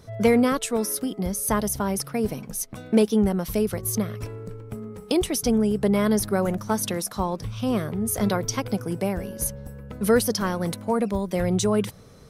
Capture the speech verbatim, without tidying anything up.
Their natural sweetness satisfies cravings, making them a favorite snack. Interestingly, bananas grow in clusters called hands and are technically berries. Versatile and portable, they're enjoyed